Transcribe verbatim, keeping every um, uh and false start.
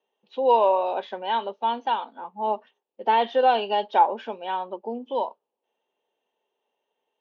做什么样的方向，然后给大家知道应该找什么样的工作。